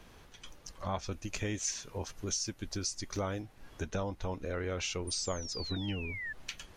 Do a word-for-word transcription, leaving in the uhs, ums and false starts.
After decades of precipitous decline, the downtown area shows signs of renewal.